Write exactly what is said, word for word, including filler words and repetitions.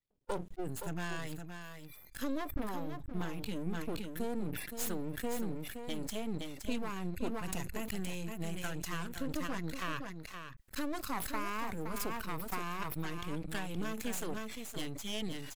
อบอุ่นสบายคำว่าโผล่หมายถึงผุดขึ้นสูงขึ้นอย่างเช่นพี่วานผุดมาจากใต้ทะเลในตอนเช้าทุกๆวันค่ะคำว่าขอบฟ้าหรือว่าสุดขอบฟ้าหมายถึงไกลมากที่สุดอย่างเช่น